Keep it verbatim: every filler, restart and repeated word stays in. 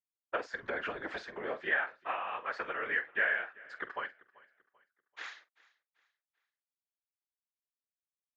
That's actually good for single wheels. Yeah, um, I said that earlier. Yeah, yeah, it's a good point. Good point.